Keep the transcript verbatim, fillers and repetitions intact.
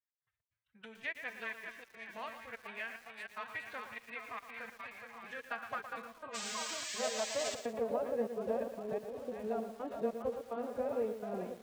ਦੂਜੇ ਸ਼ਬਦਾਂ ਵਿੱਚ ਬਹੁਤ ਪੁਰਾਣੀਆਂ ਸਥਾਪਿਤ ਕੰਪਨੀ ਦੇ ਫਾਕਰ ਜੋ ਲਗਭਗ ਵੱਧ ਰਹੇ ਕਰ ਰਹੇ ਹਨ।